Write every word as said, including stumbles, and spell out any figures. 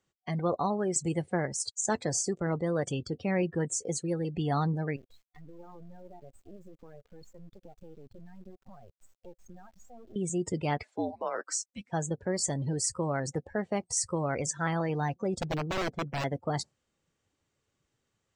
and will always be the first. Such a super ability to carry goods is really beyond the reach. And we all know that it's easy for a person to get eighty to ninety points. It's not so easy to get full marks, because the person who scores the perfect score is highly likely to be limited by the question.